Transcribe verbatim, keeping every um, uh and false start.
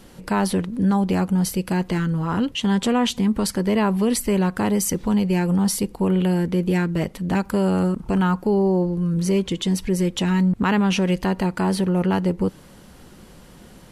cazuri nou diagnosticate anual și în același timp o scădere a vârstei la care se pune diagnosticul de diabet. Dacă până acum zece cincisprezece ani, marea majoritate a cazurilor la debut